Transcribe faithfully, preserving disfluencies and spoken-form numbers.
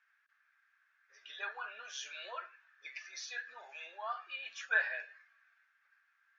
deg lawan n uzemmur deg tissirt n ugemmwa i yettwahal.